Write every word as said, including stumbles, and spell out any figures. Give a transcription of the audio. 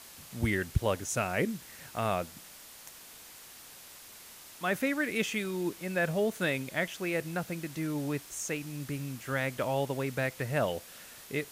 weird plug aside. Uh, my favorite issue in that whole thing actually had nothing to do with Satan being dragged all the way back to hell. It